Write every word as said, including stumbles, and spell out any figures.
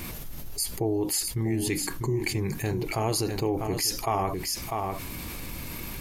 Sports, music, cooking and other topics are